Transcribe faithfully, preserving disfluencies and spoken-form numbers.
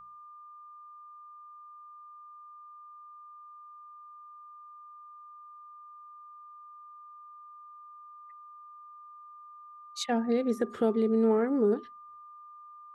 Şahle, vize problemin var mı?